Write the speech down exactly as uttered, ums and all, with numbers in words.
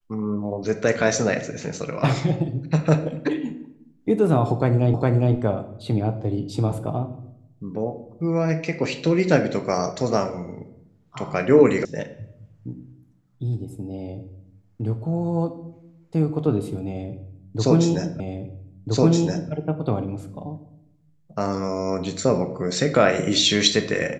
うん、もう絶対返せないやつですね、それは。ゆうとさんは他に何、他に何か趣味あったりしますか？僕は結構一人旅とか登山とかあ、料理がね、いいですね。旅行っていうことですよね。どこに、そうですね。えーどこに行そうですね。かれたことがありますか？あのー実は僕、世界一周してて、